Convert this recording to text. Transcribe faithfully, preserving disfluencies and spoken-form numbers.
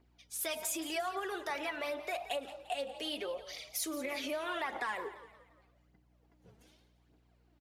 Se exilió voluntariamente en Epiro, su región natal.